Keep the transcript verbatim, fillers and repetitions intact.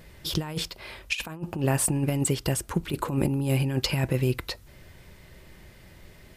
mich leicht schwanken lassen, wenn sich das Publikum in mir hin und her bewegt.